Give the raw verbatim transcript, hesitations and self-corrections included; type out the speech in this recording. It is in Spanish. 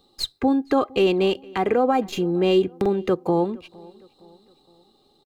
punto n arroba gmail punto com